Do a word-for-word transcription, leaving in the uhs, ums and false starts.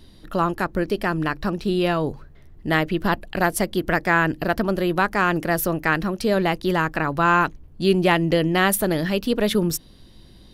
คล้องกับพฤติกรรมนักท่องเที่ยวนายพิพัฒน์รัชกิจประการรัฐมนตรีว่าการกระทรวงการท่องเที่ยวและกีฬากล่าวว่ายืนยันเดินหน้าเสนอให้ที่ประชุม